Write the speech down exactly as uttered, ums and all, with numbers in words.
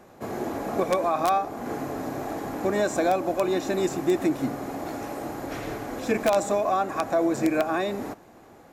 wuxuu ahaa kun iyo sagaal boqol iyo shan iyo siddeetankii shirkaasoo aan xataa wasiir ahayn